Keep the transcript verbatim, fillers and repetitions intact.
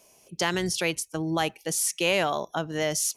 demonstrates the like the scale of this